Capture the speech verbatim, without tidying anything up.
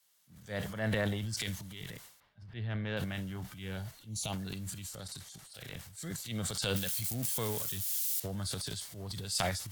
hvad, hvordan det er, lægevidenskaben fungerer i dag. Altså det her med, at man jo bliver indsamlet inden for de første to tre dage fra født, fordi man får taget den der Pigou-prøve, og det bruger man så til at spore de der seksten